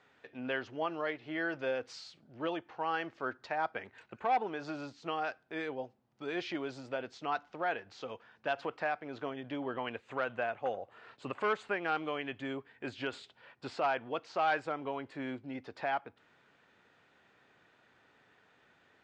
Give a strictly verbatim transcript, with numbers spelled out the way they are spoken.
And there's one right here that's really prime for tapping. The problem is, is it's not, well, the issue is, is that it's not threaded. So that's what tapping is going to do. We're going to thread that hole. So the first thing I'm going to do is just decide what size I'm going to need to tap it.